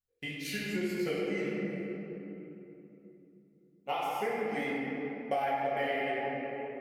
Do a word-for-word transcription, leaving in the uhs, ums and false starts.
He chooses to lead, not simply by commanding,